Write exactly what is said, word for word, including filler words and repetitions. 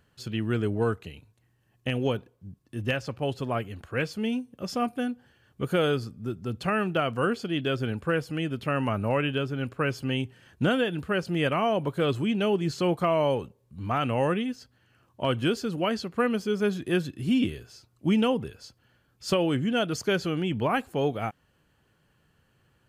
university really working. And what, is that supposed to like impress me or something? Because the, the term diversity doesn't impress me. The term minority doesn't impress me. None of that impressed me at all, because we know these so-called minorities are just as white supremacists as, as he is. We know this. So if you're not discussing with me black folk, I,